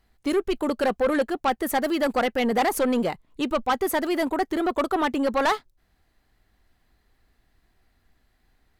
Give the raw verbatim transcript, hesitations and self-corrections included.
திருப்பி குடுக்குற பொருளுக்கு பத்து சதவீதம் குறைப்பேன்னு தானே சொன்னீங்க. இப்ப பத்து சதவீதம் கூட திரும்ப கொடுக்க மாட்டீங்க போல.